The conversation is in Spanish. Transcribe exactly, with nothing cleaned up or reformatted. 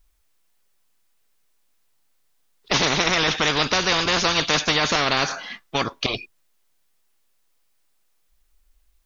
Les preguntas de dónde son, entonces tú ya sabrás por qué.